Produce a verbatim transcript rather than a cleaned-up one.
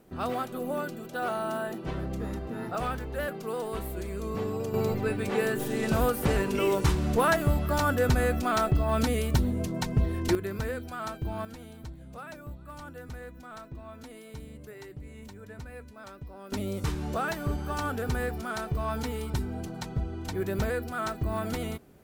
I want to hold you tight, I want to take close to you. Baby girl, see no say no. Why you can't they make my commit? You they make my commit. Why you can't they make my commit? Baby, you they make my commit. Why you can't they make my commit? You they make my commit.